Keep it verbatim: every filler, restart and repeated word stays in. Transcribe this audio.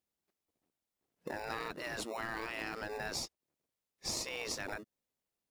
And that is where I am in this season.